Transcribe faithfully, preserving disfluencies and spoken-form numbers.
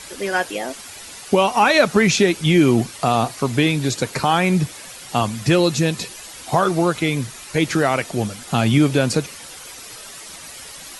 We love you. Well, I appreciate you uh, for being just a kind, um, diligent, hardworking, patriotic woman. Uh, you have done such